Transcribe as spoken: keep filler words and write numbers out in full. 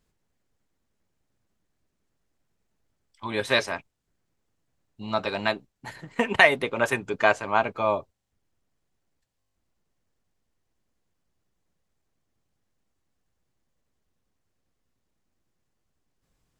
Julio César, no te con- na- nadie te conoce en tu casa, Marco.